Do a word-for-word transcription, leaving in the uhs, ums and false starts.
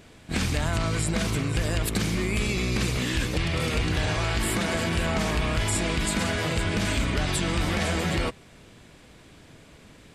Now there's nothing left of me, but now I find our hearts entwined, wrapped around your